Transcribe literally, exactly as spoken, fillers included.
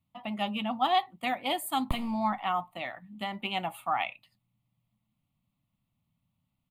and go, you know what? There is something more out there than being afraid.